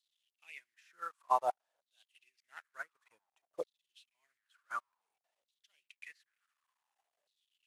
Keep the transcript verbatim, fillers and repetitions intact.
I am sure, father, that it is not right of him to put his arms round me, trying to kiss me.